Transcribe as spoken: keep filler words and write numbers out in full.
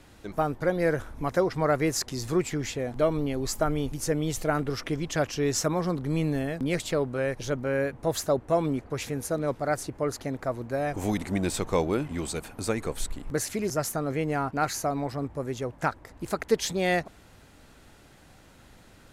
Pan premier Mateusz Morawiecki zwrócił się do mnie ustami wiceministra Andruszkiewicza, czy samorząd gminy nie chciałby, żeby powstał pomnik poświęcony operacji polskiej N K W D. Wójt gminy Sokoły Józef Zajkowski. Bez chwili zastanowienia nasz samorząd powiedział tak. I faktycznie